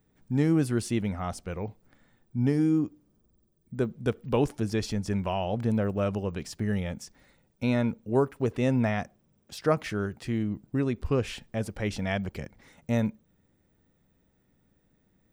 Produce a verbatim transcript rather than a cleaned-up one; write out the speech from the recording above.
New is receiving hospital. New, the the both physicians involved in their level of experience, and worked within that structure to really push as a patient advocate. And